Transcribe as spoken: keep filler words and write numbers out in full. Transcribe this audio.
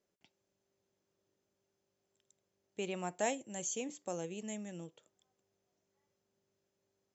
перемотай на семь с половиной минут